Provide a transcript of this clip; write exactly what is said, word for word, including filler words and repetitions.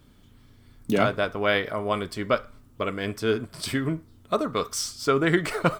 Yeah, uh, that the way I wanted to, but but I'm into to other books. So there you go.